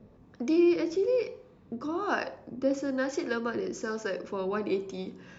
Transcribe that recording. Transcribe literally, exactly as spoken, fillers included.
they actually got there's a Nasi-Lemak that sells like for one eighty